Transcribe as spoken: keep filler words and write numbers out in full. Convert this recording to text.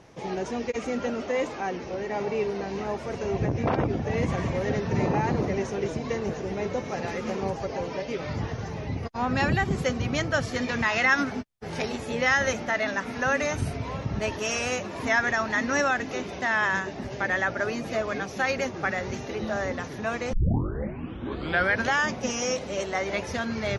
La sensación que sienten ustedes al poder abrir una nueva oferta educativa y ustedes al poder entregar o que les soliciten instrumentos para esta nueva oferta educativa. Como me hablas de sentimientos, siento una gran felicidad de estar en Las Flores, de que se abra una nueva orquesta para la provincia de Buenos Aires, para el distrito de Las Flores. La verdad que eh, la dirección de